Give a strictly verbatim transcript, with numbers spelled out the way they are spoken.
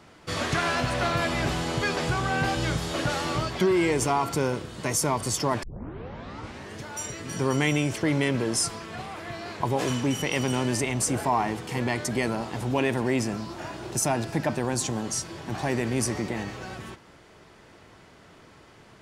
Three years after they self-destruct, the remaining three members of what will be forever known as the M C five came back together and for whatever reason decided to pick up their instruments and play their music again.